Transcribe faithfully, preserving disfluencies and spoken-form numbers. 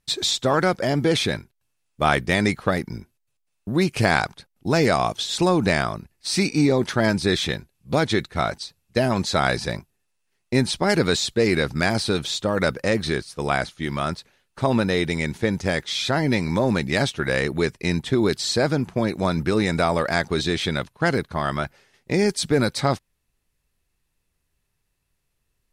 Startup Ambition by Danny Crichton. Recapped, layoffs, slowdown, C E O transition, budget cuts, downsizing. In spite of a spate of massive startup exits the last few months, culminating in fintech's shining moment yesterday with Intuit's seven point one billion dollars acquisition of Credit Karma, it's been a tough